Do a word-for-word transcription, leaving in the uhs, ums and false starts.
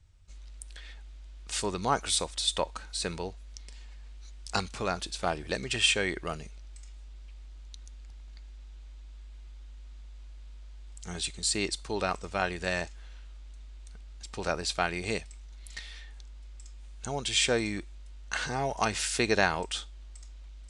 for the Microsoft stock symbol and pull out its value. Let me just show you it running. As you can see, it's pulled out the value there. It's pulled out this value here. Now I want to show you how I figured out